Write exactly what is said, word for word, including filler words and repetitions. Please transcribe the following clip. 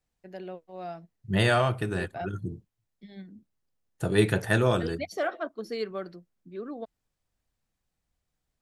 كده اللي هو ما هي اه كده هي بيبقى. كلها كده. مم. طب ايه، كانت حلوه ولا ايه؟ نفسي اروح على القصير برضو بيقولوا